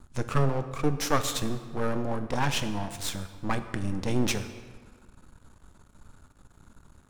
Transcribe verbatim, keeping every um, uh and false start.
The colonel could trust him where a more dashing officer might be in danger.